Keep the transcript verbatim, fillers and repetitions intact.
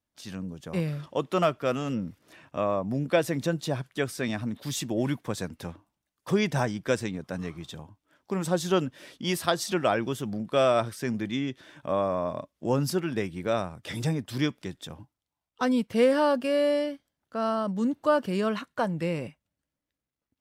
지는 거죠. 예. 어떤 학과는 어, 문과생 전체 합격성의 한 구십오, 육 퍼센트 거의 다 이과생이었다는 얘기죠. 그럼 사실은 이 사실을 알고서 문과 학생들이 어, 원서를 내기가 굉장히 두렵겠죠. 아니 대학에가 문과 계열 학과인데